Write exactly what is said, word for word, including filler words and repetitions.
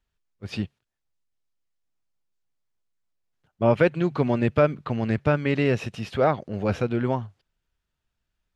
aussi. Bah, en fait, nous, comme on n'est pas, comme on n'est pas mêlé à cette histoire, on voit ça de loin.